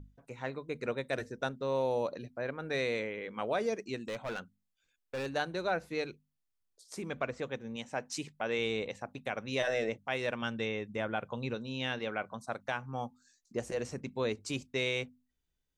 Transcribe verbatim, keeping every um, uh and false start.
que es algo que creo que carece tanto el Spider-Man de Maguire y el de Holland. Pero el de Andrew Garfield sí me pareció que tenía esa chispa, de esa picardía de, de Spider-Man, de, de hablar con ironía, de hablar con sarcasmo, de hacer ese tipo de chiste.